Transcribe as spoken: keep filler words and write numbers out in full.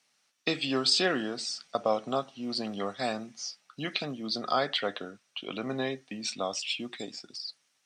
If you're serious about not using your hands, you can use an eye tracker to eliminate these last few cases.